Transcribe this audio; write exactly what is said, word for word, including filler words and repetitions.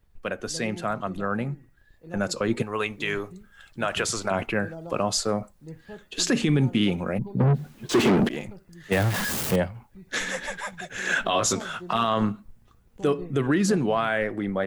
but at the same time, I'm learning, and that's all you can really do, not just as an actor, but also just a human being, right? Just a human being. Yeah, yeah. Awesome. Um, the the reason why we might